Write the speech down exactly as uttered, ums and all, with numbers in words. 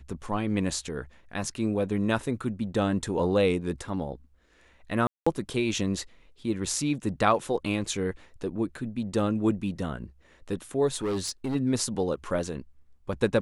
the Prime Minister, asking whether nothing could be done to allay the tumult. And on both occasions, he had received the doubtful answer that what could be done would be done, that force was inadmissible at present, but that the